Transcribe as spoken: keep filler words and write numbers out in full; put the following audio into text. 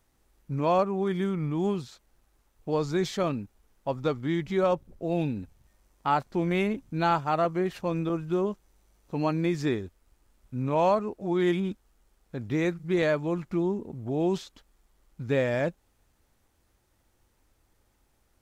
nor will you lose possession of the beauty of own. আর তুমি না হারাবে সৌন্দর্য তোমার নিজের। Nor will death be able to boast that